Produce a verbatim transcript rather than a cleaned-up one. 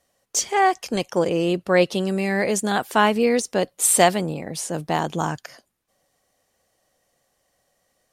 Technically, breaking a mirror is not five years, but seven years of bad luck.